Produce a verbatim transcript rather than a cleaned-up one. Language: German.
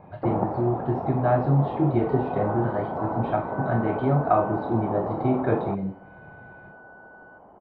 Nach dem Besuch des Gymnasiums studierte Stendel Rechtswissenschaften an der Georg-August-Universität Göttingen.